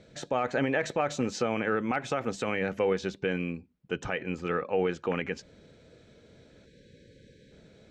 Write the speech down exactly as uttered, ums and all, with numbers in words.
Xbox, I mean, Xbox and Sony, or Microsoft and Sony have always just been the titans that are always going against